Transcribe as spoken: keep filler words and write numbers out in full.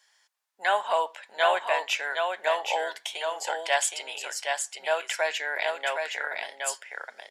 No hope, no, no adventure, hope, no adventure, no old kings no or, old destinies, kings or destinies, no treasure and no, no treasure pyramid. and no pyramid.